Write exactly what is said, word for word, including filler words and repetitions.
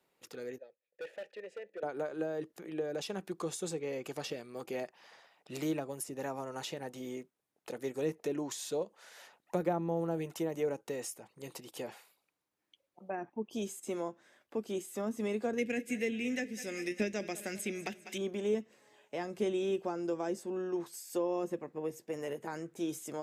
dirti la verità. Per farti un esempio, la, la- la- il- il- la cena più costosa che, che facemmo, che lì la consideravano una cena di, tra virgolette, lusso, pagammo una ventina di euro a testa, niente di che. Vabbè, pochissimo, pochissimo. Sì, mi ricordo i prezzi dell'India che sono di solito abbastanza imbattibili e anche lì quando vai sul lusso, se proprio vuoi spendere tantissimo,